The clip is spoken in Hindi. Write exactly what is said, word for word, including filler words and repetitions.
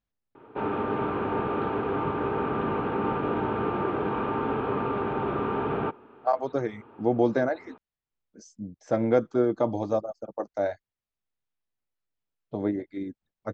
हाँ वो तो है ही। वो बोलते हैं ना कि संगत का बहुत ज्यादा असर पड़ता है। तो वही है कि